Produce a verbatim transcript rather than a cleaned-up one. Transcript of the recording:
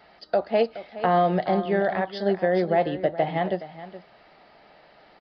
Okay, um, and you're actually very ready, but the hand of